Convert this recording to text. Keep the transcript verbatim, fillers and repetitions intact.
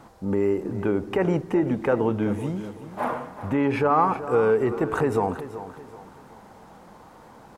mais de qualité du cadre de vie déjà euh, était présente.